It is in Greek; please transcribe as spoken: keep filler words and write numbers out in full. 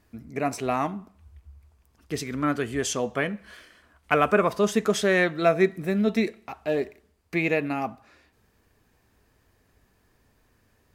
Grand Slam και συγκεκριμένα το γιου ες Open. Αλλά πέρα από αυτό σήκωσε, δηλαδή δεν είναι ότι ε, πήρε να